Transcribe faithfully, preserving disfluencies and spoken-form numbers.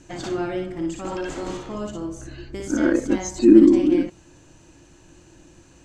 that you are in control of all portals. This next test could take a